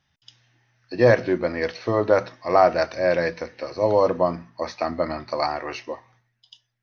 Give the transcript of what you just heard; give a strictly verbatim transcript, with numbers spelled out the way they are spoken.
Egy erdőben ért földet, a ládát elrejtette az avarban, aztán bement a városba.